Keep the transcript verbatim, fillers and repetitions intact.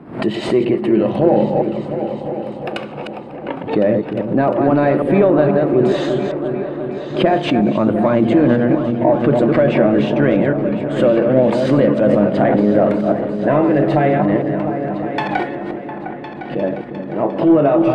to stick it through the hole. Okay? Now, when I feel that it's catching on the fine tuner, I'll put some pressure on the string so that it won't slip as I'm tightening it up. Now I'm going to tighten it. Okay? And I'll pull it out